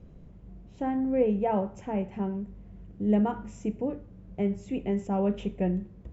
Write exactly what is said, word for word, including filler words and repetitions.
Shan Rui Yao Cai Tang Lemak Siput and sweet and Sour Chicken